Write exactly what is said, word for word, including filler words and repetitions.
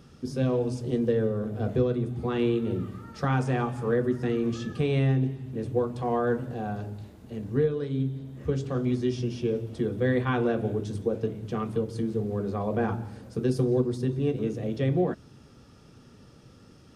themselves in their ability of playing and tries out for everything she can and has worked hard uh, and really pushed her musicianship to a very high level, which is what the John Philip Sousa Award is all about. So this award recipient is A J Moore.